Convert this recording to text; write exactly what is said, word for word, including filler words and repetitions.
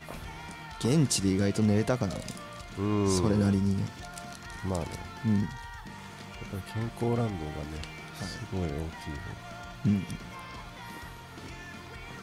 現地で意外と寝れたからね。うん、それなりにね。まあね、うん、やっぱり健康ランドがね、すごい大きいね。うん。